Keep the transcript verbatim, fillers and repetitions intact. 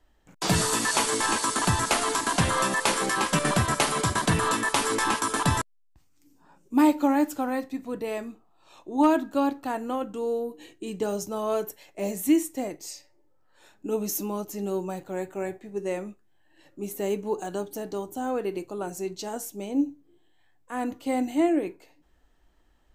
My correct correct people them, what God cannot do, it does not existed. No be small thing, no, my correct correct people them. Mister Ibu adopted daughter, where they call and say Jasmine, and Ken Henrik